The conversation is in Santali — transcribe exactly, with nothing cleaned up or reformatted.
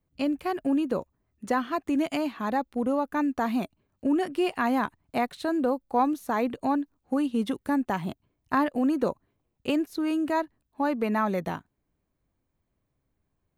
ᱮᱱᱠᱷᱟᱱ ᱩᱱᱤ ᱫᱚ ᱡᱟᱦᱟᱸ ᱛᱤᱱᱟᱹᱜ ᱮ ᱦᱟᱨᱟ ᱯᱩᱨᱟᱣ ᱟᱠᱟᱱ ᱛᱟᱦᱮᱸ ᱩᱱᱟᱹᱜ ᱜᱮ ᱟᱭᱟᱜ ᱮᱠᱥᱚᱱ ᱫᱚ ᱠᱚᱢ ᱥᱟᱭᱤᱰᱼᱚᱱ ᱦᱩᱭ ᱦᱤᱡᱩᱜ ᱠᱟᱱ ᱛᱟᱦᱮᱸ ᱟᱨ ᱩᱱᱤ ᱫᱚ ᱤᱱᱥᱩᱭᱤᱝᱜᱟᱨ ᱦᱚᱸᱭ ᱵᱮᱱᱟᱣ ᱞᱮᱫᱟ ᱾